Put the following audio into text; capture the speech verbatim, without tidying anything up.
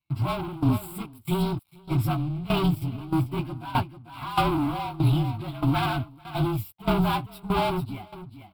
Apollo sixteen is amazing when you think about how long he's been around, and he's still not twelve yet.